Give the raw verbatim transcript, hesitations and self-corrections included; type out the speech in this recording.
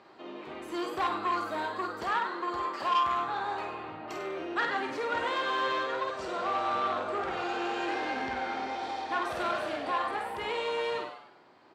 sizambuza gutambuka mpagarikiwe n'umucyo kuri nta musozi